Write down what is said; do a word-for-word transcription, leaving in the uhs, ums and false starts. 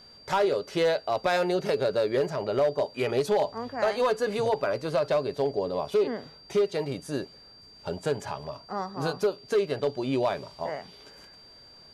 它有贴呃 BioNTech 的原厂的 logo 也没错。OK， 那因为这批货本来就是要交给中国的嘛，所以贴简体字很正常嘛。嗯，这这这一点都不意外嘛。哦。对。